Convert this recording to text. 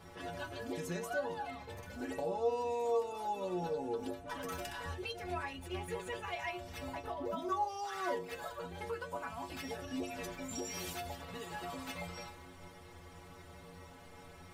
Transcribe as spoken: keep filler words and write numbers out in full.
¿Qué es esto? ¡Oh!見てもらい、yes, yes, yes, I, I, I go. No! これどこなの？